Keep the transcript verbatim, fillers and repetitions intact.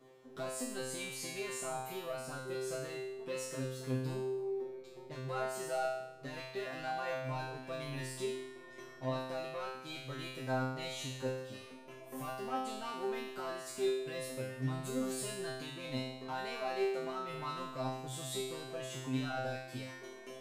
Casim Nazim, Simir Safi wa Safiq Sadeh Press Clubs Kurdu Iqbal Sijad director अल्लामा Iqbal open university और तालिबात की बड़ी तादाद ने शिरकत की। फातिमा जिन्ना वुमेन कॉलेज के प्रिंसिपल मंजूर हुसैन नकीबी ने आने वाले तमाम मेहमानों का खुसूसी तौर पर शुक्रिया अदा किया।